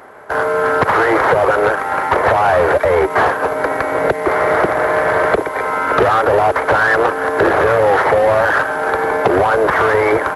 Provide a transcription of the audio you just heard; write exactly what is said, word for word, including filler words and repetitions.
three seven five eight. Ground elapsed time zero four one three.